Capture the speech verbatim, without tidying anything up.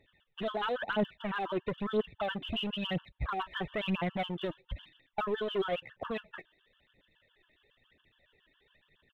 allowed us to have like this really spontaneous processing and then just a really like quick